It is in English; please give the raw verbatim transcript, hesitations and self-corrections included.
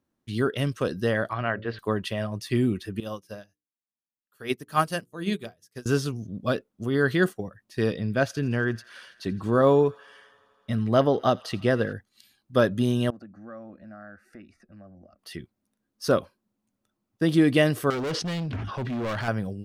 your input there on our Discord channel too, to be able to create the content for you guys, because this is what we're here for, to invest in nerds, to grow and level up together, but being able to grow in our faith and level up too. So thank you again for listening. Hope you are having a